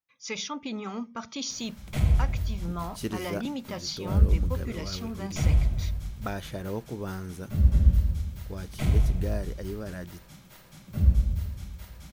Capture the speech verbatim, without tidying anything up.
Ces champignons participent activement à la limitation des populations d'insectes. Basharaho kubanza kwakira kigali ayo baradi